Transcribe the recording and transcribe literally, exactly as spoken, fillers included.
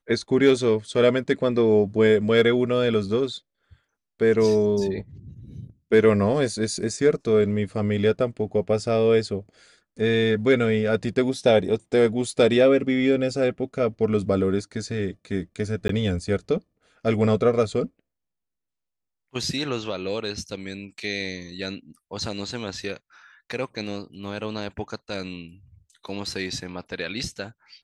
Es curioso, solamente cuando mue- muere uno de los dos, Sí. pero, pero no, es, es, es cierto, en mi familia tampoco ha pasado eso. Eh, bueno, ¿y a ti te gustaría, te gustaría haber vivido en esa época por los valores que se, que, que se tenían, ¿cierto? ¿Alguna otra razón? Pues sí, los valores también que ya, n- o sea, no se me hacía, creo que no, no era una época tan, ¿cómo se dice?, materialista.